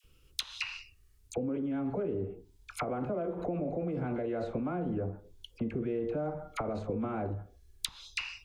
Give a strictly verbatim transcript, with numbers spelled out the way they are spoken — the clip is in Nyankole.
Omuri Nyankore abantu abarikukomoka omu ihanga lya Somalia nitubeeta Abasomali.